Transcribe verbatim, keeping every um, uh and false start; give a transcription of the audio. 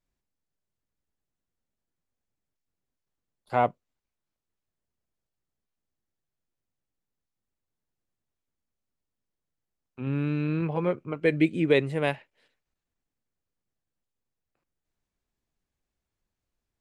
ครับอืมเพราะมันมันเป็นบิ๊กอีเวนต์ใช่ไหม